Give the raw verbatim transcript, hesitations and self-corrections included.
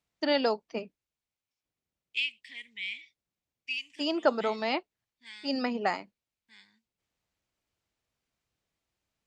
कितने लोग थे? एक घर में तीन तीन कमरों कमरों में। में हाँ। तीन महिलाएं। हाँ।